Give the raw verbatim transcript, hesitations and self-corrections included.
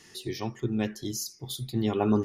Monsieur Jean-Claude Mathis, pour soutenir l'amendement